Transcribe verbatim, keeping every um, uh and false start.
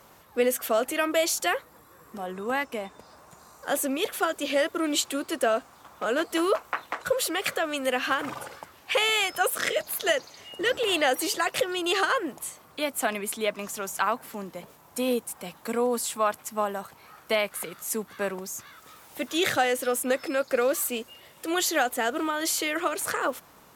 Welches gefällt dir am besten? Mal schauen. Also mir gefällt die hellbraune Stute da. Hallo du? Komm, schmeck da an meiner Hand. Hey, das kitzelt. Schau, Lina, sie schlecken meine Hand. Jetzt habe ich mein Lieblingsross auch gefunden. Dort, der grosse schwarze Wallach. Der sieht super aus. Für dich kann ein Ross nicht genug gross sein. Du musst dir halt selber mal ein Shearhorse kaufen.